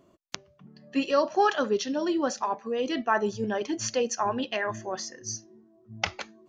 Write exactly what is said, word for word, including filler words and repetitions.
The airport originally was operated by the United States Army Air Forces.